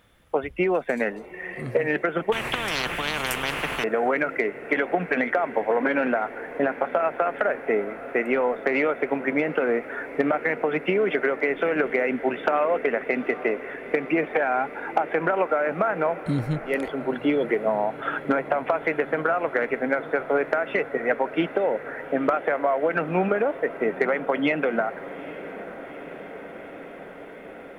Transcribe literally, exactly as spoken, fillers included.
positivos en el en el presupuesto, y después realmente este, lo bueno es que, que lo cumple en el campo, por lo menos en la en las pasadas zafras este, se dio se dio ese cumplimiento de, de márgenes positivos, y yo creo que eso es lo que ha impulsado a que la gente este, se empiece a, a sembrarlo cada vez más, ¿no? Uh-huh. Bien, es un cultivo que no no es tan fácil de sembrarlo, que hay que tener ciertos detalles, este, de a poquito, en base a, a buenos números, este, se va imponiendo en la